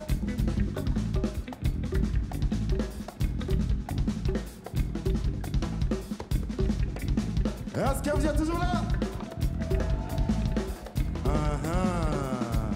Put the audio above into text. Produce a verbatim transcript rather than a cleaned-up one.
Est-ce que vous êtes toujours là?